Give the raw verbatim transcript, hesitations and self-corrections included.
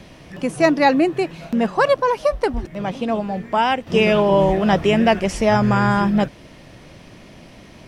Que sean realmente mejores para la gente, pues. Me imagino como un parque o una tienda que sea más natural.